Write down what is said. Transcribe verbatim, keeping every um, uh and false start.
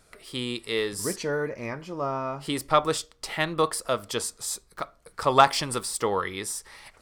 He is... Richard, Angela. He's published ten books of just collections of stories.